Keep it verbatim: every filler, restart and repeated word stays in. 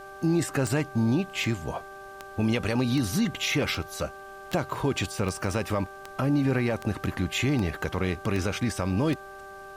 не сказать ничего. У меня прямо язык чешется. Так хочется рассказать вам о невероятных приключениях, которые произошли со мной